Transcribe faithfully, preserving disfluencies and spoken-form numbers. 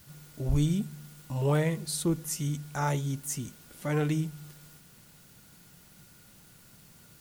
Oui, moi sorti Haïti. Finally,